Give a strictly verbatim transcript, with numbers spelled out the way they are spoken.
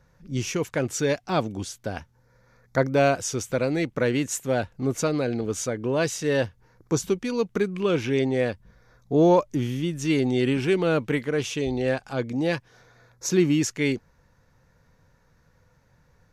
еще в конце августа, когда со стороны правительства национального согласия поступило предложение о введении режима прекращения огня с ливийской